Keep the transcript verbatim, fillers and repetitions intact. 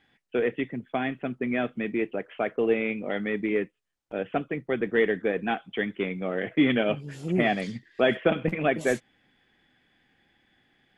So if you can find something else, maybe it's like cycling, or maybe it's uh, something for the greater good, not drinking or, you know, canning, like something like that.